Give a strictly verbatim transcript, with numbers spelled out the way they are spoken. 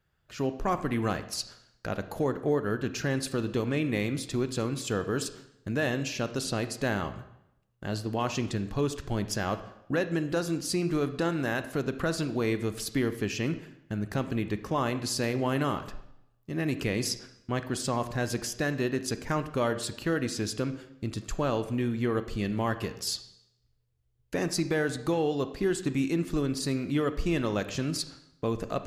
Intellectual property rights. Got a court order to transfer the domain names to its own servers and then shut the sites down. As the Washington Post points out, Redmond doesn't seem to have done that for the present wave of spear phishing, and the company declined to say why not. In any case, Microsoft has extended its AccountGuard security system into twelve new European markets. Fancy Bear's goal appears to be influencing European elections, both up